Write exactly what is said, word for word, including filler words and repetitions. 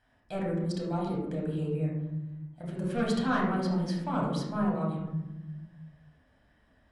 Edward was delighted with their behavior, and for the first time I saw his father smile on him.